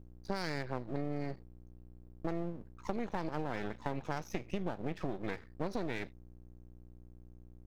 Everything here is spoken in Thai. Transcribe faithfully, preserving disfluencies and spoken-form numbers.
ใช่ครับมันมันเขามีความอร่อยและความคลาสสิกที่บอกไม่ถูกเลยแล้วส่วนใหญ่